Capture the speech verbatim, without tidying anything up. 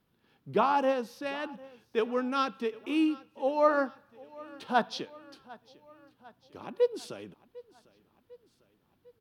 God has said that we're not to eat or touch it. God didn't say that.